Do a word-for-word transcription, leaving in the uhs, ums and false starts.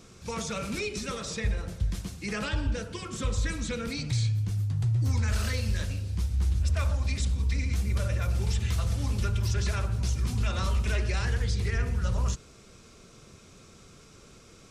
Posa al mig de l'escena i davant de tots els seus enemics una reina diu: estàveu discutint i barallant-vos, a punt de trossejar-vos l'un a l'altre, i ara gireu la vostra